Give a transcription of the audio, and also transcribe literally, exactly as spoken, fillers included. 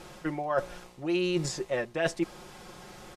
through more weeds and dusty